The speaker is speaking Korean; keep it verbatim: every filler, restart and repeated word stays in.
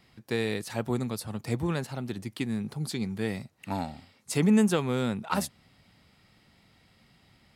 그때 잘 보이는 것처럼 대부분의 사람들이 느끼는 통증인데 어. 재밌는 점은 아주